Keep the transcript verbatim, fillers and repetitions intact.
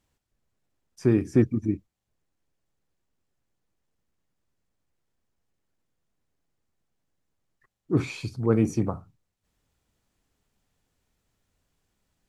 Sí, sí, sí, sí. Uy, es buenísima.